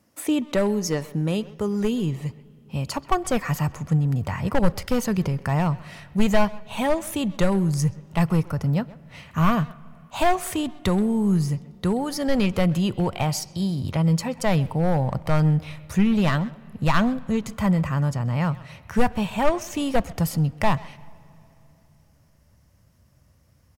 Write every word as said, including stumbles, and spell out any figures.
Healthy dose of make-believe. 예, 첫 번째 가사 부분입니다. 이거 어떻게 해석이 될까요? With a healthy dose 라고 했거든요. 아, healthy dose. dose는 일단 D-O-S-E라는 철자이고 어떤 분량, 양을 뜻하는 단어잖아요. 그 앞에 healthy가 붙었으니까